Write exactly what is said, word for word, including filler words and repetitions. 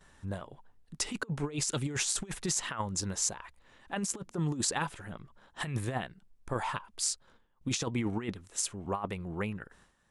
No, take a brace of your swiftest hounds in a sack, and slip them loose after him, and then, perhaps, we shall be rid of this robbing Raynor."